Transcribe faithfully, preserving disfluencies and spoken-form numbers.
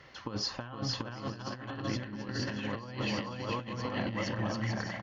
'Twas found, 'twas found,